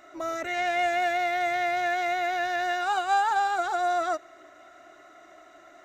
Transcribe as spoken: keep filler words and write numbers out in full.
मारे